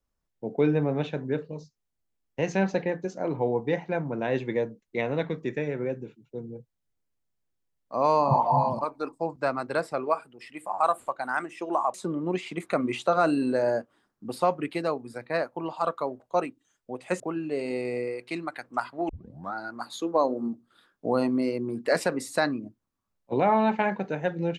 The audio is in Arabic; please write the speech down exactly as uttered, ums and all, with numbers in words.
وكل ما المشهد بيخلص تحس نفسك كده بتسأل هو بيحلم ولا عايش بجد. يعني أنا كنت تايه بجد في الفيلم ده. اه اه ارض الخوف ده مدرسه لوحده. شريف عرفة كان عامل شغل عبس ان نور الشريف كان بيشتغل آه، بصبر كده وبذكاء، كل حركه وبقري، وتحس كل آه، كلمه كانت محبوبه محسوبه ومتقاسه بالثانيه. والله أنا فعلا كنت بحب نور